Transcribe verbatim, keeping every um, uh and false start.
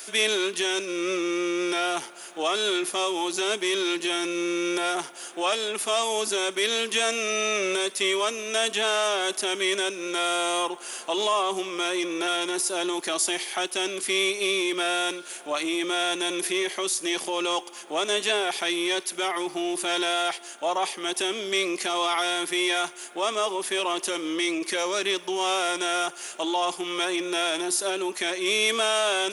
بالجنة والفوز بالجنة والفوز بالجنة والنجاة من النار. اللهم إنا نسألك صحة في إيمان وإيمانا في حسن خلق ونجاحا يتبعه فلاح ورحمة منك وعافية ومغفرة منك ورضوانا. اللهم إنا نسألك إيمان